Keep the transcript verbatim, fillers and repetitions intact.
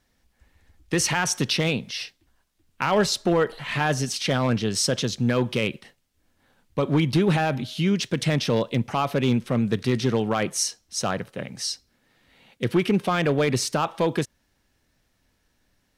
This has to change. Our sport has its challenges, such as no gate, but we do have huge potential in profiting from the digital rights side of things. If we can find a way to stop focusing